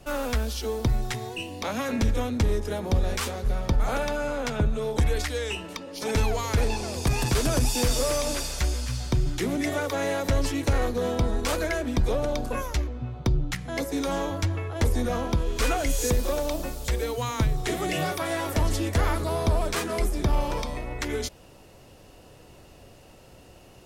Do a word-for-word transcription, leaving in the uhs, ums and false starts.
Ah, show. My hand it on the tremor like Chaka. Ah, no. We dey shake, shake the wine. You know it's a go. Even if I buy her from Chicago, how can I be go? What's the law? What's the law? You know it's a go. Shake the wine. Even if I buy her from Chicago, you know it's the law.